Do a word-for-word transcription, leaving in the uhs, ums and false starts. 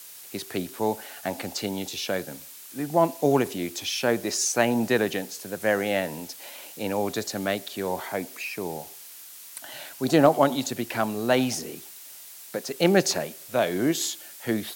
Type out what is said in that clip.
his people and continue to show them. We want all of you to show this same diligence to the very end in order to make your hope sure. We do not want you to become lazy, but to imitate those who